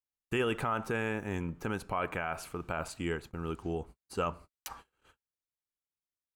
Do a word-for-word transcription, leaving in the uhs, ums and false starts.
daily content and ten minutes podcast for the past year. It's been really cool. So